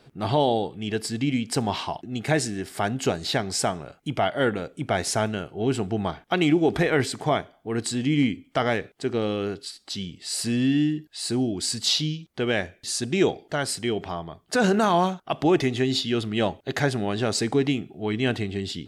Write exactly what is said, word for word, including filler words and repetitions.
然后你的殖利率这么好，你开始反转向上了，一百二了，一百三了，我为什么不买啊？你如果配二十块，我的殖利率大概这个几十、十五、十七，对不对？十六，大概 百分之十六 嘛，这很好啊啊！不会填权息有什么用？哎，开什么玩笑？谁规定我一定要填权息？